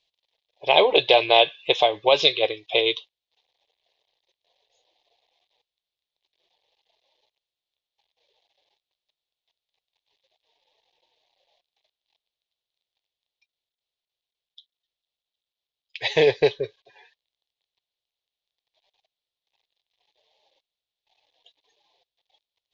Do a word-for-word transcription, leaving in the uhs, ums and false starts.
But I would have done that if I wasn't getting paid.